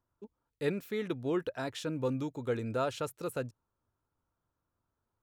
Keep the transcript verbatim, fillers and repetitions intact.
Enfield bolt action ಬಂದೂಕುಗಳಿಂದ ಶಸ್ತ್ರಸಜ್ಜಿತ